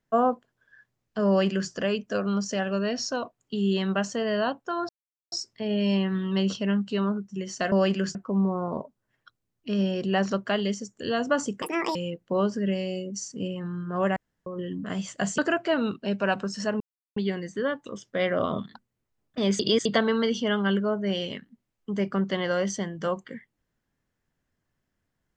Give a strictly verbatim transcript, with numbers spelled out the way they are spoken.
Photoshop o Illustrator, no sé, algo de eso. Y en base de datos eh, me dijeron que íbamos a utilizar o ilustrar como eh, las locales, est- las básicas, eh, Postgres, em, Oracle, ay, así. Yo creo que eh, para procesar millones de datos, pero eh, sí, y, y también me dijeron algo de, de contenedores en Docker.